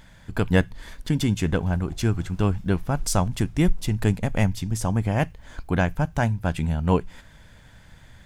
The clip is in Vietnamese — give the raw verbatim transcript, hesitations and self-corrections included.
Cập nhật, chương trình Chuyển động Hà Nội trưa của chúng tôi được phát sóng trực tiếp trên kênh ép em chín mươi sáu mê ga héc của Đài Phát thanh và Truyền hình Hà Nội.